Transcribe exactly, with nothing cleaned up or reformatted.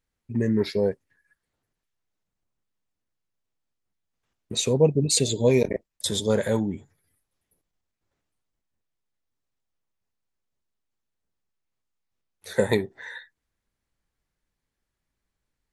منه شويه. بس هو برضه لسه صغير يعني، لسه صغير قوي. ايوه.